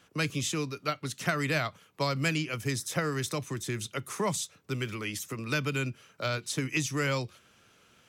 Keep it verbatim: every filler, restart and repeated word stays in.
making sure that that was carried out by many of his terrorist operatives across the Middle East, from Lebanon uh, to Israel.